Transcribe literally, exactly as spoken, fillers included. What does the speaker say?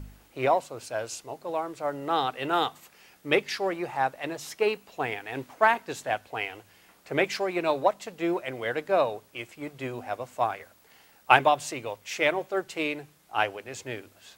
He also says smoke alarms are not enough. Make sure you have an escape plan and practice that plan to make sure you know what to do and where to go if you do have a fire. I'm Bob Siegel, Channel thirteen Eyewitness News.